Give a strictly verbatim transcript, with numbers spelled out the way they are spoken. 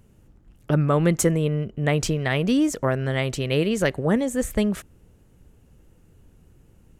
a moment in the nineteen nineties or in the nineteen eighties? Like, when is this thing? F-